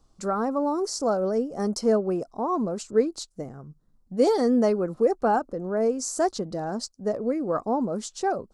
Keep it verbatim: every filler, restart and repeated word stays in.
drive along slowly until we almost reached them. Then they would whip up and raise such a dust that we were almost choked.